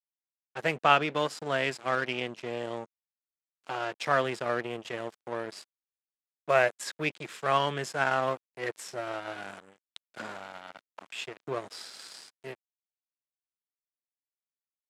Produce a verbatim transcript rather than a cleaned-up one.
I think Bobby Beausoleil is already in jail. Uh, Charlie's already in jail, of course. But Squeaky Fromme is out. It's, uh, uh, oh shit, who else? It,